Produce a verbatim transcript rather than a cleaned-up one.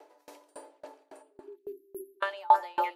Money all day.